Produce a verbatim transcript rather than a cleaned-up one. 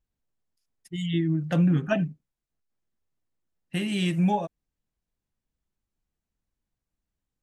Thì tầm nửa cân. Thế thì mua